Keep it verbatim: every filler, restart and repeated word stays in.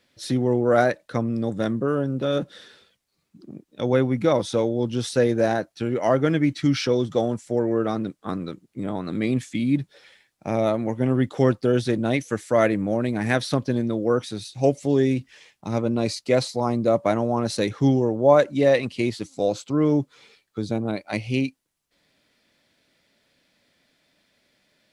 see where we're at come November, and uh, away we go. So we'll just say that there are going to be two shows going forward on the on the you know on the main feed. Um, we're going to record Thursday night for Friday morning. I have something in the works. Is hopefully I'll have a nice guest lined up. I don't want to say who or what yet in case it falls through, because then I, I hate